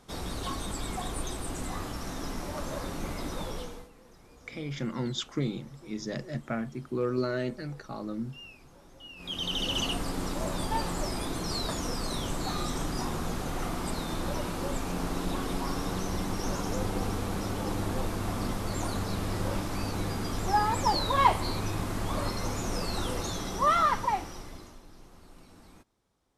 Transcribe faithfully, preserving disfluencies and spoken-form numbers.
Location on screen is at a particular line and column.